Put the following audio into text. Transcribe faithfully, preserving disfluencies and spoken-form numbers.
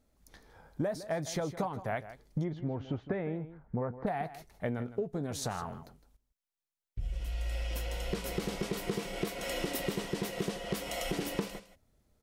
Less head shell contact gives more sustain, more attack and an opener sound.